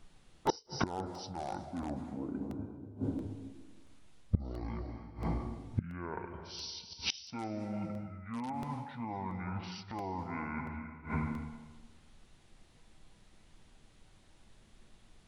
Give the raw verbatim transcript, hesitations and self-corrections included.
That's not helpful. Yes, so your journey started